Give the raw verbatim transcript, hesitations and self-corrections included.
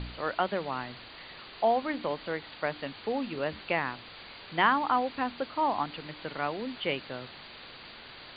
or otherwise. All results are expressed in full U S GAAP. Now I will pass the call on to Mister Raul Jacob.